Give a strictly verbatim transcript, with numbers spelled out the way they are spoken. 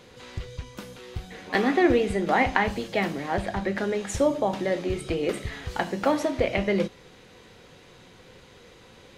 Another reason why I P cameras are becoming so popular these days are because of their ability